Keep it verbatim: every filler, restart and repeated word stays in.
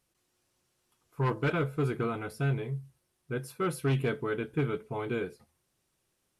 For a better physical understanding, let's first recap where the pivot point is.